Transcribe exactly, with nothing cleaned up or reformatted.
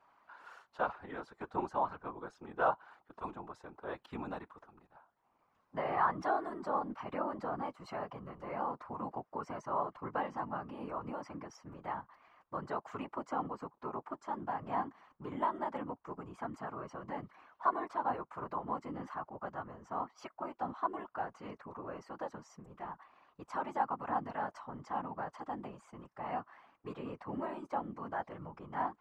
자, 이어서 교통 상황 살펴보겠습니다. 교통정보센터의 김은아 리포터입니다. 네, 안전운전, 배려운전 해주셔야겠는데요. 도로 곳곳에서 돌발 상황이 연이어 생겼습니다. 먼저 구리포천고속도로 포천 방향 밀락나들목 부근 이, 삼 차로에서는 화물차가 옆으로 넘어지는 사고가 나면서 싣고 있던 화물까지 도로에 쏟아졌습니다. 이 처리 작업을 하느라 전 차로가 차단돼 있으니까요. 미리 동의정부 나들목이나